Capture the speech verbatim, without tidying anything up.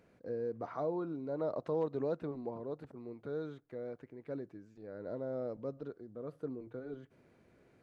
أه بحاول ان انا اطور دلوقتي من مهاراتي في المونتاج كتكنيكاليتيز. يعني انا بدر درست المونتاج